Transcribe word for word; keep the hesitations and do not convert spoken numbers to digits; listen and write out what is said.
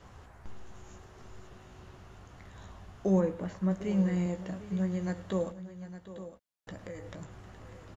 ой посмотри на это но не на то это